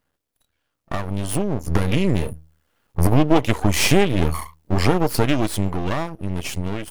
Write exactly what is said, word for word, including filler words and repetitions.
А внизу, в долине, в глубоких ущельях, уже воцарилась мгла и ночной